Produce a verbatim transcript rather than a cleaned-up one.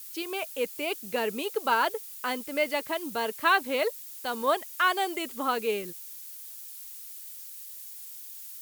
कोच्चिमे एतेक गर्मीक बाद अन्तमे जखन बरखा भेल तँ मोन आनन्दित भऽ गेल।